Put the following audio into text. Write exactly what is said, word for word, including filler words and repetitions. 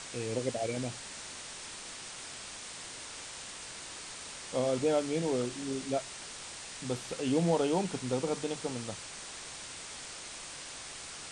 إيه، راغب علامة. اه الباقي علميين و... و... لا، بس يوم ورا يوم كانت مدغدغه الدنيا اكتر من ده.